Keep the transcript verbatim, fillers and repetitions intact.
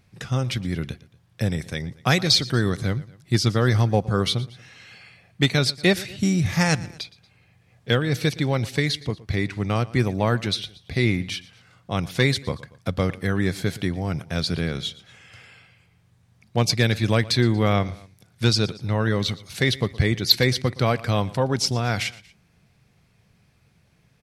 contributed anything. I disagree with him. He's a very humble person. Because if he hadn't, Area fifty-one Facebook page would not be the largest page on Facebook about Area fifty-one as it is. Once again, if you'd like to um, visit Norio's Facebook page, it's facebook.com forward slash